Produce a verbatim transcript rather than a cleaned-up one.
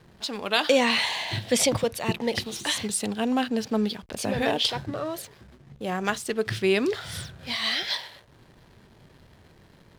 Oder? Ja, ein bisschen kurzatmig. Ich muss das ein bisschen ranmachen, dass man mich auch besser hört. Zieh mal meine Schlappen aus. Ja, mach's dir bequem. Ja.